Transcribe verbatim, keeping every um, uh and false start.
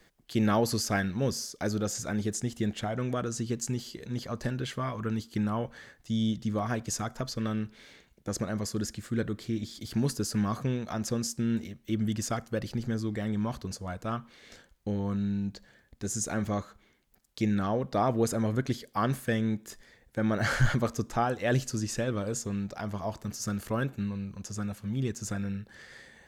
genauso sein muss. Also dass es eigentlich jetzt nicht die Entscheidung war, dass ich jetzt nicht, nicht authentisch war oder nicht genau die, die Wahrheit gesagt habe, sondern dass man einfach so das Gefühl hat, okay, ich, ich muss das so machen, ansonsten eben wie gesagt, werde ich nicht mehr so gern gemocht und so weiter. Und das ist einfach genau da, wo es einfach wirklich anfängt, wenn man einfach total ehrlich zu sich selber ist und einfach auch dann zu seinen Freunden und, und zu seiner Familie, zu seinen